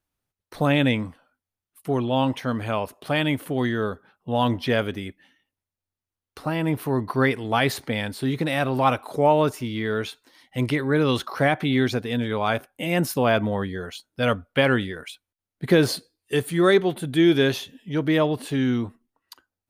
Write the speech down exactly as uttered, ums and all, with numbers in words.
planning for long-term health, planning for your longevity, planning for a great lifespan so you can add a lot of quality years and get rid of those crappy years at the end of your life and still add more years that are better years. Because if you're able to do this, you'll be able to